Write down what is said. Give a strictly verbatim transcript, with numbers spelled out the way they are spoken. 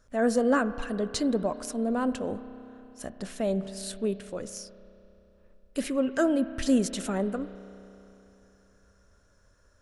"There is a lamp and a tinderbox on the mantel," said the faint, sweet voice. "If you will only please to find them."